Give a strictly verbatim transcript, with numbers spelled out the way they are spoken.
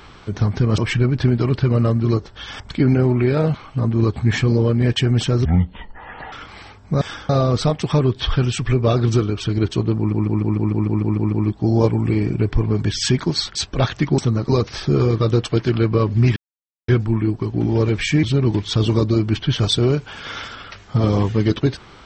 ამ თემას შევშინებით, იმიტომ რომ თემა ნამდვილად მტკივნეულია, ნამდვილად მნიშვნელოვანია ჩემის აზრით. სამწუხაროდ ხელისუფლება აგრძელებს ეგრეთ წოდებული კულუარული რეფორმების ციკლს, პრაქტიკულთან ნაკლად გადაწყვეტილება მიღებული უკვე კულუარებში, როგორც საზოგადოებისთვის, ასევე მეგეთყვით